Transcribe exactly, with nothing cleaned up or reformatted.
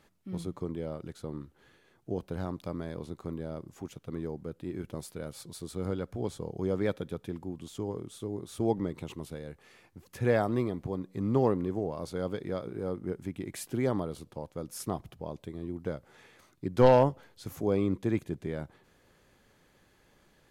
Mm. Och så kunde jag liksom återhämta mig och så kunde jag fortsätta med jobbet i, utan stress. Och så, så höll jag på så. Och jag vet att jag tillgodo så, så, såg mig, kanske man säger, träningen på en enorm nivå. Alltså jag, jag, jag fick extrema resultat väldigt snabbt på allting jag gjorde. Idag så får jag inte riktigt det.